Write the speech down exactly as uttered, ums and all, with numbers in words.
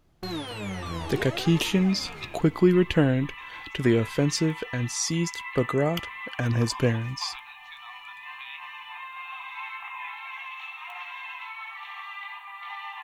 The Kakhetians quickly returned to the offensive and seized Bagrat and his parents.